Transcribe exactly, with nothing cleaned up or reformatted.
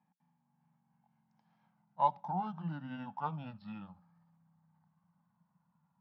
открой галерею комедии